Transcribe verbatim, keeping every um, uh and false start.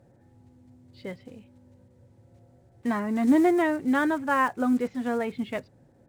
Shitty. No, no, no, no, no. None of that long distance relationships.